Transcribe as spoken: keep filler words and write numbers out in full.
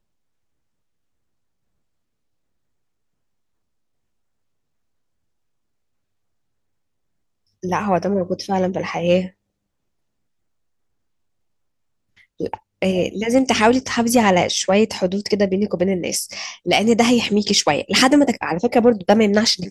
لا، هو ده موجود فعلا في الحياة. لا، إيه، لازم تحاولي تحافظي على شوية حدود كده بينك وبين الناس، لأن ده هيحميكي شوية لحد ما تك... على فكرة برضو ده ما يمنعش